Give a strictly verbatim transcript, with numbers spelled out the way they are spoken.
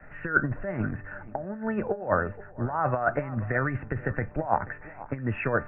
certain things. Only ores, lava, and very specific blocks. In the short